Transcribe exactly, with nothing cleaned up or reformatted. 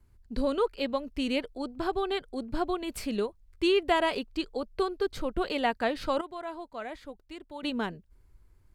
ধনুক এবং তীরের উদ্ভাবনের উদ্ভাবনী ছিল তীর দ্বারা একটি অত্যন্ত ছোট এলাকায় সরবরাহ করা শক্তির পরিমাণ।